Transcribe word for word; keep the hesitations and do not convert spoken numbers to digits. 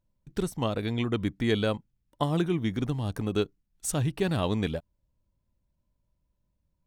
ഇത്ര സ്മാരകങ്ങളുടെ ഭിത്തിയെല്ലാം ആളുകൾ വികൃതമാക്കുന്നത് സഹിക്കാനാവുന്നില്ല.